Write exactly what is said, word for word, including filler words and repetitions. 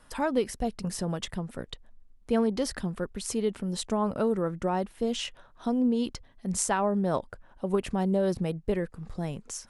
was hardly expecting so much comfort. The only discomfort proceeded from the strong odor of dried fish, hung meat, and sour milk, of which my nose made bitter complaints.